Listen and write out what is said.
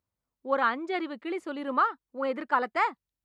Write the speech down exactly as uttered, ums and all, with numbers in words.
ஒரு அஞ்சறிவு கிளி சொல்லிருமா உன் எதிர்காலத்த?